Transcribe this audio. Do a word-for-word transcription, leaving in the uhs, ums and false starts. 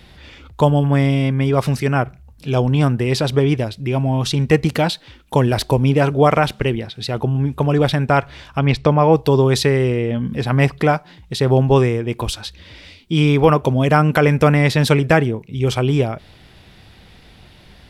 ¿Cómo me, me iba a funcionar la unión de esas bebidas, digamos, sintéticas con las comidas guarras previas? O sea, ¿cómo, cómo le iba a sentar a mi estómago todo ese esa mezcla, ese bombo de, de cosas? Y bueno, como eran calentones en solitario y yo salía